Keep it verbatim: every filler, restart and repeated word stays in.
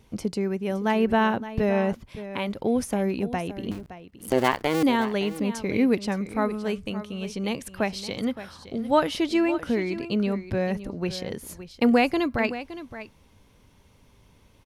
to do with your labour, birth, and also your baby. So that then now leads me to, which I'm probably thinking is your next question, what should you include in your birth wishes? And we're going to break